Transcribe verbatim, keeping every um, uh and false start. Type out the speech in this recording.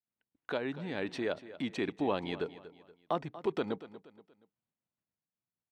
കഴിഞ്ഞയാഴ്ചയാ ഈ ചെരുപ്പ് വാങ്ങിയത്. അതിപ്പോ തന്നെ